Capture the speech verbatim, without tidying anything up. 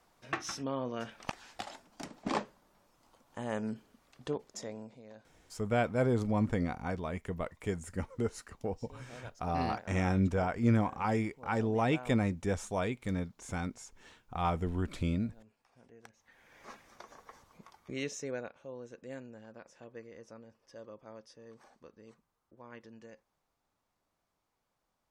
smaller um, ducting here. So that that is one thing I like about kids going to school. Yeah, uh, and, uh, you know, I I like and I dislike, in a sense, uh, the routine. I'll do this. You just see where that hole is at the end there. That's how big it is on a Turbo Power two, but they widened it